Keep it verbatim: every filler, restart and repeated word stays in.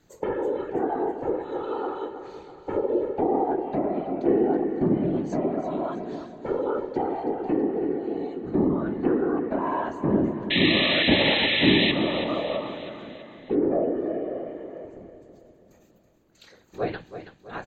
Bueno, bueno, bueno.